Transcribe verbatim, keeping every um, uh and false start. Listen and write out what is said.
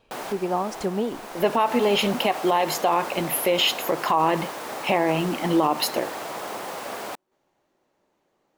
He belongs to me. The population kept livestock and fished for cod, herring, and lobster.